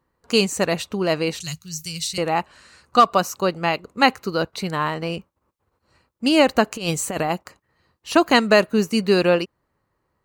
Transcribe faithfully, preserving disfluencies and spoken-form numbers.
kényszeres túlevés leküzdésére. Kapaszkodj meg, meg tudod csinálni. Miért a kényszerek? Sok ember küzd időről